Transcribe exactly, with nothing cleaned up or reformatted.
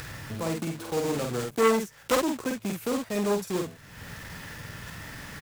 by the total number of things, double-click the fill handle to